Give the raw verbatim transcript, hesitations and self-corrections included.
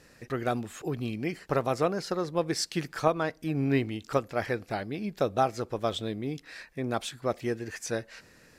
programów unijnych prowadzone są rozmowy z kilkoma innymi kontrahentami i to bardzo poważnymi. Na przykład jeden chce